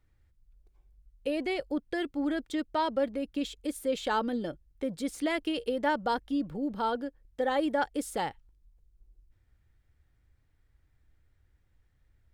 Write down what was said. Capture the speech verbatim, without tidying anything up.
एह्‌दे उत्तर पूरब च भाबर दे किश हिस्से शामल न, ते जिसलै के एह्‌दा बाकी भूभाग तराई दा हिस्सा ऐ।